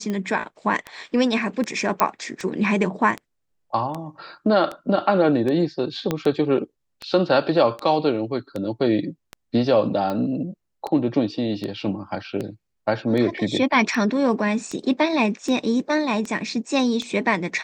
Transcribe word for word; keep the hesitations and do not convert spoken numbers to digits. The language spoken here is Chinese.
性的转换，因为你还不只是要保持住，你还得换。哦，那那按照你的意思，是不是就是身材比较高的人会可能会比较难控制重心一些，是吗？还是还是没有它跟区别？雪板长度有关系。一般来建，一般来讲是建议雪板的长